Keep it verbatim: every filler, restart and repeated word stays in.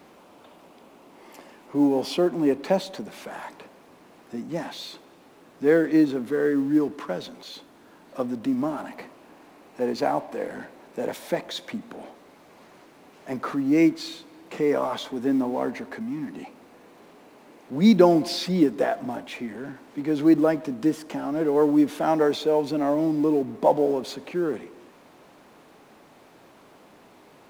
who will certainly attest to the fact that, yes, there is a very real presence of the demonic that is out there that affects people and creates chaos within the larger community. We don't see it that much here because we'd like to discount it, or we've found ourselves in our own little bubble of security.